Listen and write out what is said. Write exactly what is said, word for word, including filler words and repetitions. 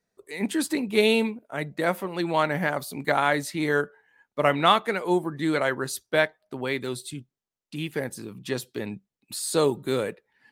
interesting game. I definitely want to have some guys here, but I'm not going to overdo it. I respect the way those two defenses have just been so good.